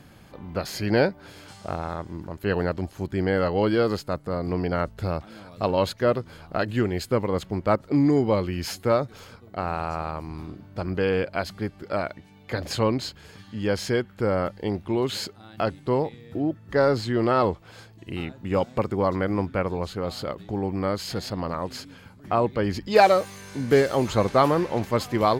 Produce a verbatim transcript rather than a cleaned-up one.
de cine. Uh, en fi, ha guanyat un fotimer de Goyes, ha estat uh, nominat uh, a l'Oscar, uh, guionista, per descomptat, novel·lista, uh, també ha escrit uh, cançons i ha set uh, inclús actor ocasional. I jo particularment no em perdo les seves uh, columnes setmanals al País. I ara ve a un certamen, a un festival,